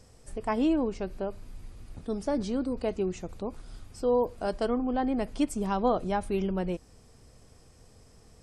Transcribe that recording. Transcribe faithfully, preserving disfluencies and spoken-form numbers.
ते काहीही होऊ शकतं, तुमचा जीव धोक्यात येऊ शकतो. सो तरुण मुलांनी नक्कीच ह्यावं या फील्डमध्ये.